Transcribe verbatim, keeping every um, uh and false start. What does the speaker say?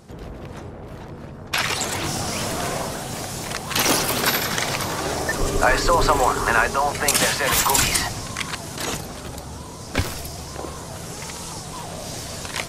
I saw someone, and I don't think they're selling cookies.